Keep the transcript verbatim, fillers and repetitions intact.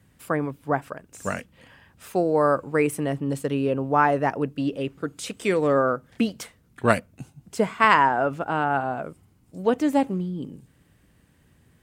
frame of reference. Right. For race and ethnicity and why that would be a particular beat right. to have. Uh, what does that mean?